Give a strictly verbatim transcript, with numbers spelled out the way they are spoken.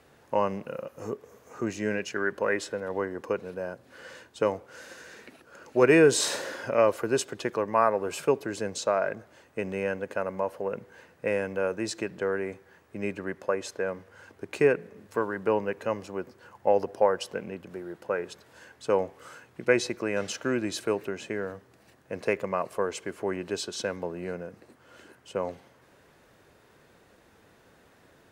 on uh, wh whose unit you're replacing or where you're putting it at. So what is, uh, for this particular model, there's filters inside in the end to kind of muffle it. And uh, these get dirty. You need to replace them. The kit for rebuilding it comes with all the parts that need to be replaced. So you basically unscrew these filters here and take them out first before you disassemble the unit. So